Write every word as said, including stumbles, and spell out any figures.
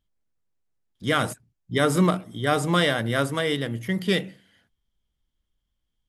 Yaz. Yazma, yazma yani yazma eylemi. Çünkü